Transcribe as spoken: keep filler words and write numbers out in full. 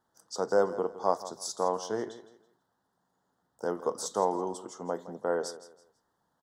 So there we've got a path to the style sheet. There we've got the style rules which we're making the various